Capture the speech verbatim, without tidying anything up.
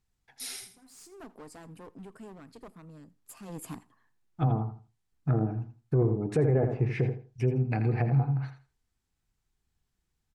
像新的国家，你就你就可以往这个方面猜一猜。啊，嗯，就再给点提示，这难度太大了。